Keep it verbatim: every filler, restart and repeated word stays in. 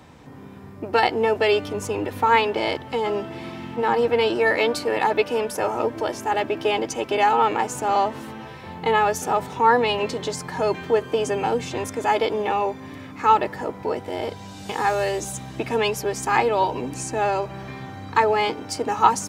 But nobody can seem to find it, and not even a year into it, I became so hopeless that I began to take it out on myself, and I was self-harming to just cope with these emotions because I didn't know how to cope with it. I was becoming suicidal, so I went to the hospital.